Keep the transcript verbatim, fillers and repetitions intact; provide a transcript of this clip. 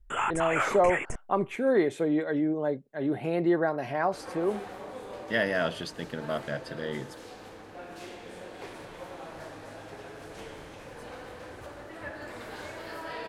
You know, so I'm curious. Are you are you like are you handy around the house too? Yeah, yeah. I was just thinking about that today. It's